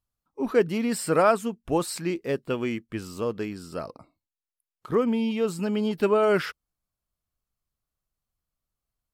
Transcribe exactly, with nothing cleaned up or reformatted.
уходили сразу после этого эпизода из зала. Кроме ее знаменитого